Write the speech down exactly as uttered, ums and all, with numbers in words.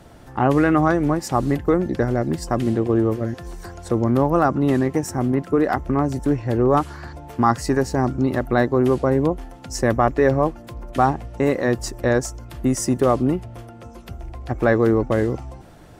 আৰু বোলে নহয় মই সাবমিট কৰিম তেতিয়াহলে আপুনি সাবমিটও কৰিব পাৰে সো বন্ধুসকল আপুনি এনেকৈ সাবমিট কৰি আপোনাৰ যেটো হেৰুৱা মাৰ্কশিট আছে আপুনি এপ্লাই কৰিব পাৰিব সেবাতে হওক বা এ এইচ এছ ই চি তো আপুনি এপ্লাই কৰিব পাৰিব